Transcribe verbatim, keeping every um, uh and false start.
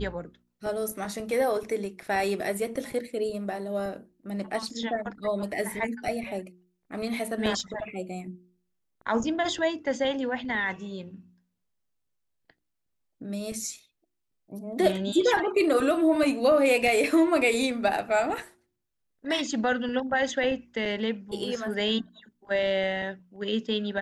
هي برضو. خلاص، ما عشان كده قلت لك، فيبقى زيادة الخير خيرين بقى، اللي هو ما نبقاش خلاص عشان مثلا برضو اه كل حاجة. متأزمين في أي حاجة، عاملين حسابنا على ماشي كل خلاص. حاجة يعني. عاوزين بقى شوية تسالي واحنا قاعدين. ماشي. ده يعني دي بقى شوية. ممكن نقول لهم هما يجوا وهي جاية هما جايين بقى، فاهمة؟ ماشي برضو نقول لهم بقى شوية لب ايه مثلا؟ وسوداني و... وايه تاني بقى.